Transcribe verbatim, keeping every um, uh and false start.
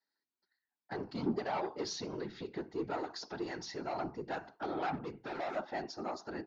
En quin grau és significativa l'experiència de l'entitat en l'àmbit de la defensa dels drets?